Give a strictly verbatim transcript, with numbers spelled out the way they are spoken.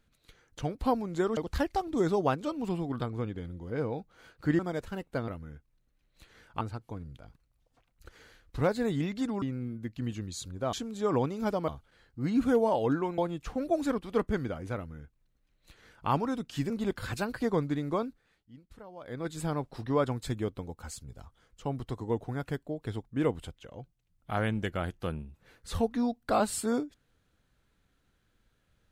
정파 문제로 탈당도 해서 완전 무소속으로 당선이 되는 거예요. 그리고 만에 탄핵당을 함을 안 사건입니다. 브라질의 일기루인 느낌이 좀 있습니다. 심지어 러닝하다마 의회와 언론이 총공세로 두드려 팹니다. 이 사람을. 아무래도 기등기를 가장 크게 건드린 건 인프라와 에너지 산업 국유화 정책이었던 것 같습니다. 처음부터 그걸 공약했고 계속 밀어붙였죠. 아웬데가 했던 석유, 가스,